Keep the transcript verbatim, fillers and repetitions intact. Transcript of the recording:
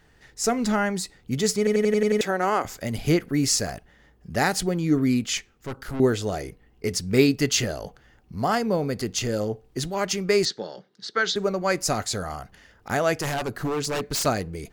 Sometimes you just need to turn off and hit reset. That's when you reach for Coors Light. It's made to chill. My moment to chill is watching baseball, especially when the White Sox are on. I like to have a Coors Light beside me,